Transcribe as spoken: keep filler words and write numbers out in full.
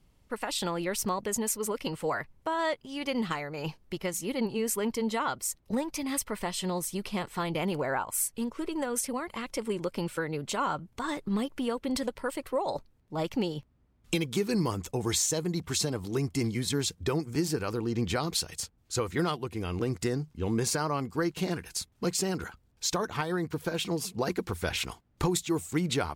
Professional your small business was looking for. But you didn't hire me because you didn't use LinkedIn Jobs. LinkedIn has professionals you can't find anywhere else, including those who aren't actively looking for a new job, but might be open to the perfect role, like me. In a given month, over seventy percent of LinkedIn users don't visit other leading job sites. So if you're not looking on LinkedIn, you'll miss out on great candidates, like Sandra. Start hiring professionals like a professional. Post your free job